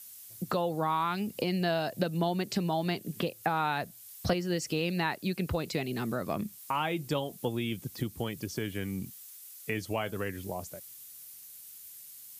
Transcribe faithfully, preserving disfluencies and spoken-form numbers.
go wrong in the, the moment-to-moment uh, plays of this game that you can point to any number of them. I don't believe the two-point decision is why the Raiders lost that.